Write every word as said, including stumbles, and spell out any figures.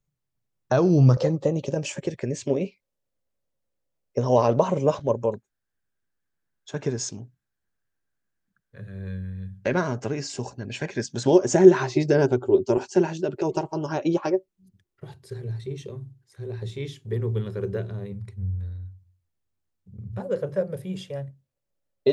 او مكان تاني كده مش فاكر كان اسمه ايه. كان هو على البحر الاحمر برضه، مش فاكر اسمه. آه، تقريبا على طريق السخنه، مش فاكر اسمه، بس هو سهل حشيش ده انا فاكره. انت رحت سهل حشيش ده قبل كده وتعرف عنه حاجة- اي حاجه؟ رحت سهل حشيش. اه سهل حشيش بينه وبين الغردقة يمكن آه، بعد الغردقة مفيش يعني.